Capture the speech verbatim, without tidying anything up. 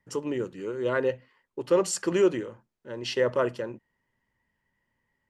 Atılmıyor diyor. Yani utanıp sıkılıyor diyor. Yani şey yaparken